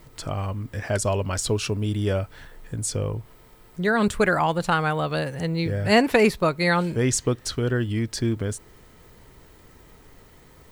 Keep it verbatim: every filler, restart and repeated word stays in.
Um, it has all of my social media. And so you're on Twitter all the time. I love it. And you yeah. and Facebook. You're on Facebook, Twitter, YouTube. It's